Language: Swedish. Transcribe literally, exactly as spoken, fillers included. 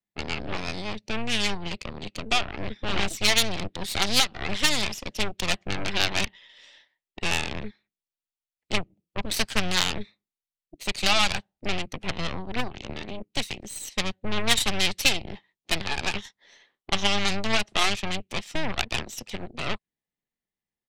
utan det är olika olika barn. Och man ser inget hos alla barn heller, så jag tänker att man behöver eh, också kunna förklara att man inte behöver vara orolig när det inte finns. För att många känner ju till den här. Och har man då ett barn som inte får vara dans, så kan det